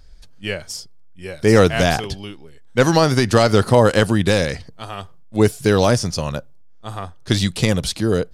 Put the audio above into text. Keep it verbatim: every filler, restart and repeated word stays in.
Yes. Yes. They are that. Absolutely. Never mind that they drive their car every day uh-huh. with their license on it. Uh-huh. Because you can't obscure it.